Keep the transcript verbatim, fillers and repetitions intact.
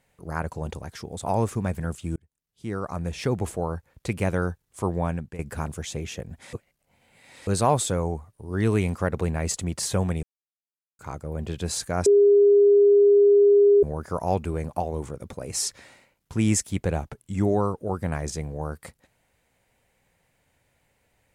radical intellectuals, all of whom I've interviewed here on the show before, together for one big conversation. It was also really incredibly nice to meet so many in Chicago and to discuss work you're all doing all over the place. Please keep it up. Your organizing work